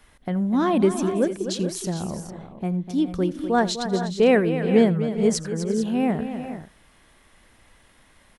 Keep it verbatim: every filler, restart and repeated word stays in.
And why does he look at you so, and deeply flushed to the very rim of his curly hair?